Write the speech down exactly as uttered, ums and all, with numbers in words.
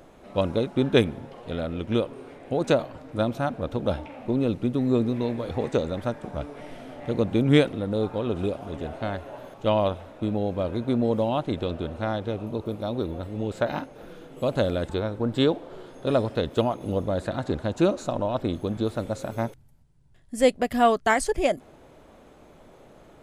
Còn cái tuyến tỉnh thì là lực lượng hỗ trợ giám sát và thúc đẩy, cũng như là tuyến trung ương chúng tôi vậy hỗ trợ giám sát thúc đẩy. Thế còn tuyến huyện là nơi có lực lượng để triển khai cho quy mô, và cái quy mô đó thì thường triển khai theo chúng tôi khuyến cáo của quy mô xã, có thể là triển khai quân chiếu, tức là có thể chọn một vài xã triển khai trước, sau đó thì quân chiếu sang các xã khác. Dịch bạch hầu tái xuất hiện